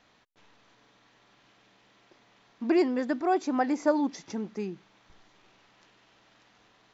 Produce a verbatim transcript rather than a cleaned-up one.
блин между прочим алиса лучше чем ты